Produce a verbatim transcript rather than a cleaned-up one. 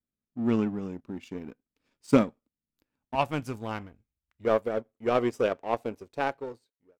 Really, really appreciate it. So, offensive linemen. You, have, you obviously have offensive tackles, you have